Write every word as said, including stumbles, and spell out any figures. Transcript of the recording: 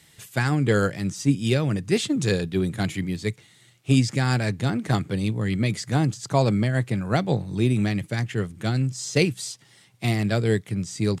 founder and C E O, in addition to doing country music, he's got a gun company where he makes guns. It's called American Rebel, leading manufacturer of gun safes and other concealed